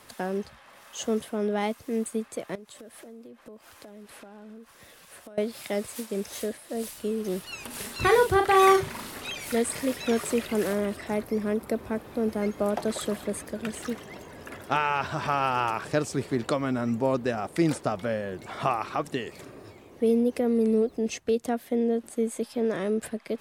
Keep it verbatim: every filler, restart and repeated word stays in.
Strand. Schon von Weitem sieht sie ein Schiff in die Bucht einfahren. Freudig rennt sie dem Schiff entgegen. Hallo Papa! Plötzlich wird sie von einer kalten Hand gepackt und an Bord des Schiffes gerissen. Ah, herzlich willkommen an Bord der Finsterwelt. Ha, hab dich! Wenige Minuten später findet sie sich in einem vergitterten